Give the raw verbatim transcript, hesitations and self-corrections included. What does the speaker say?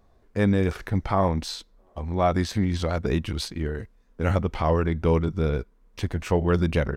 and it compounds. Um, a lot of these communities don't have the agency, or they don't have the power to go to the to control where the generator